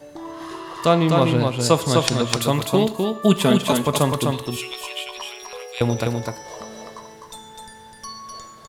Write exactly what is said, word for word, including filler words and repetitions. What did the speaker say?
To mi może, może cofnąć, cofnąć się do początku, do początku uciąć, uciąć od początku. Temu tak, tak